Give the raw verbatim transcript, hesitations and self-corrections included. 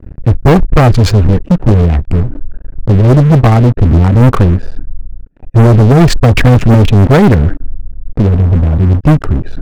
If both processes were equally active, the weight of the body could not increase, and were the waste by transformation greater, the weight of the body would decrease.